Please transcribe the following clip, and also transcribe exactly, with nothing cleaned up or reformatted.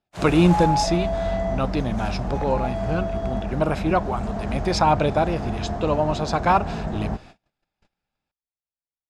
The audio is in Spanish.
sprint en sí no tiene nada, es un poco de organización y punto. Yo me refiero a cuando te metes a apretar y decir esto lo vamos a sacar, le